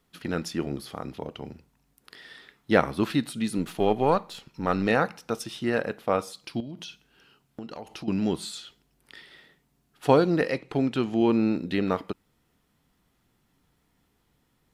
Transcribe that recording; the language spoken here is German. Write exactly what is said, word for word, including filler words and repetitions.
Finanzierungsverantwortung. Ja, soviel zu diesem Vorwort. Man merkt, dass sich hier etwas tut und auch tun muss. Folgende Eckpunkte wurden demnach